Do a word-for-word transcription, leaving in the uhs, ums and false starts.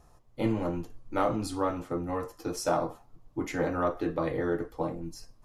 Inland, mountains run from north to south, which are interrupted by arid plains.